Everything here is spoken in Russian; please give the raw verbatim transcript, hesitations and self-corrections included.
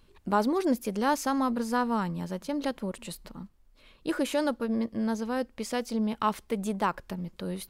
возможности для самообразования, а затем для творчества. Их еще напоми- называют писателями-автодидактами, то есть